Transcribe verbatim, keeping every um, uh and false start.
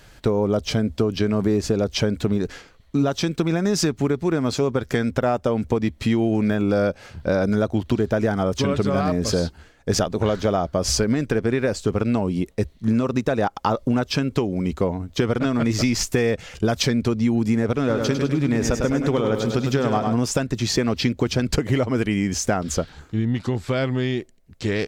l'accento genovese, l'accento mil- l'accento milanese pure pure, ma solo perché è entrata un po' di più nel, eh, nella cultura italiana l'accento milanese. Esatto, con la Jalapas, mentre per il resto, per noi, è, il nord Italia ha un accento unico, cioè per noi non esiste l'accento di Udine, per noi l'accento di Udine è esattamente quello dell'accento di Genova, nonostante ci siano cinquecento chilometri di distanza. Quindi mi confermi che